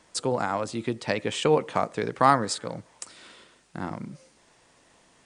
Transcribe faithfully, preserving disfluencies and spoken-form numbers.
school hours, you could take a shortcut through the primary school. Um,